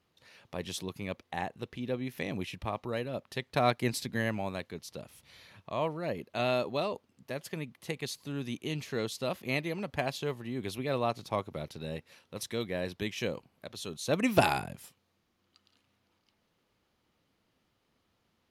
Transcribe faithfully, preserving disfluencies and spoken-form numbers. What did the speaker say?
by just looking up at the P W Fan. We should pop right up. TikTok, Instagram, all that good stuff. All right. Uh, well, that's going to take us through the intro stuff. Andy, I'm going to pass it over to you because we got a lot to talk about today. Let's go, guys. Big show. Episode seventy-five.